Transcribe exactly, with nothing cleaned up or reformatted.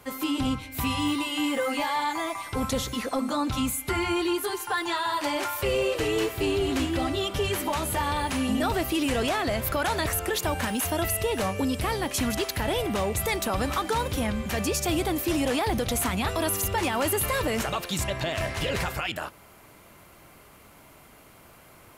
Fili, Fili Royale, uczesz ich ogonki, stylizuj wspaniale. Fili, Fili, koniki z włosami. Nowe Fili Royale w koronach z kryształkami Swarowskiego. Unikalna księżniczka Rainbow z tęczowym ogonkiem. dwadzieścia jeden Fili Royale do czesania oraz wspaniałe zestawy. Zabawki z E P. Wielka frajda.